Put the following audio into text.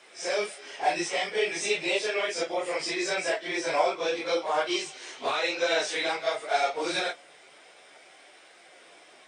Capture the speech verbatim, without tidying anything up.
And this campaign received nationwide support from citizens, activists and all political parties, barring the Sri Lanka uh, Podujana